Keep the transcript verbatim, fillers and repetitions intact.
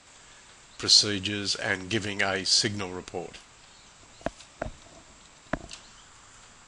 procedures and giving a signal report.